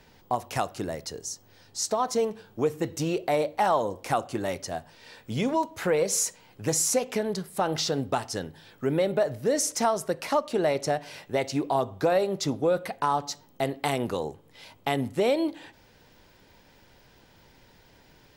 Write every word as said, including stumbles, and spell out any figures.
of calculators. Starting with the D A L calculator, you will press the second function button. Remember, this tells the calculator that you are going to work out an angle. And then